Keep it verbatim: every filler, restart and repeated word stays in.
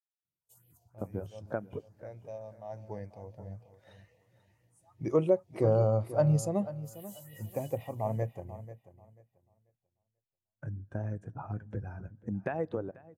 طب يلا ماشي كمل. كده انت معاك بوينت اهو، تمام. بيقول لك آه، في انهي سنة انتهت الحرب العالمية الثانية؟ انتهت الحرب العالمية، انتهت ولا